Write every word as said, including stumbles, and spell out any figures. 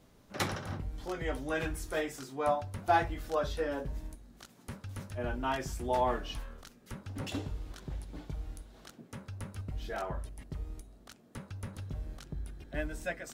Plenty of linen space as well. Vacuum flush head and a nice large shower. And the second